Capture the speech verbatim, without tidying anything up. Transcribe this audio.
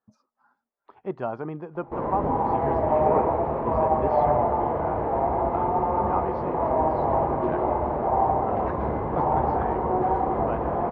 It does. I mean, the, the, the problem with Seekers is that this certain fear, um, I mean, obviously it's, it's